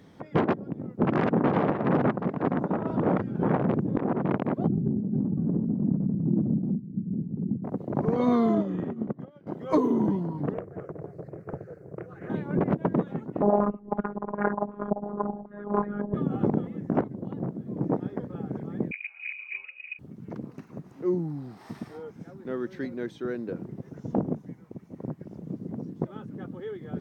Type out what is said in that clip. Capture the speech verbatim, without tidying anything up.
Ooh, no retreat, no surrender.